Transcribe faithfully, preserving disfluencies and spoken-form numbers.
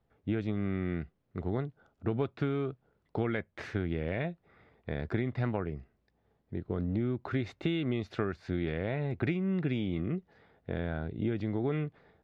이어진 곡은 로버트 골레트의 그린 탬버린, 그리고 뉴 크리스티 민스트럴스의 그린 그린, 이어진 곡은